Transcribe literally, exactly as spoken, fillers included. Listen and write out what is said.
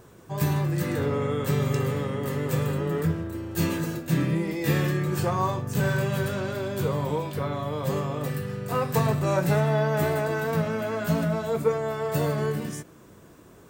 On the earth, be exalted, O God, above the heavens.